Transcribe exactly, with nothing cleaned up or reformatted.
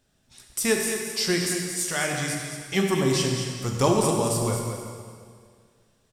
Tips, tricks, strategies, information for those of us who have